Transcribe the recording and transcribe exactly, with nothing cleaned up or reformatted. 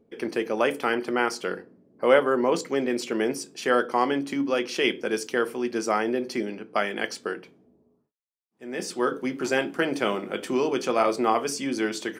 It can take a lifetime to master. However, most wind instruments share a common tube-like shape that is carefully designed and tuned by an expert. In this work, we present Printone, a tool which allows novice users to